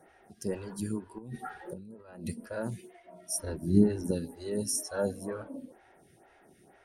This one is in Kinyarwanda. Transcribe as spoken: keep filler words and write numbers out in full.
bitewe n'igihugu, bamwe bandika Xavier, Xavier, Savio.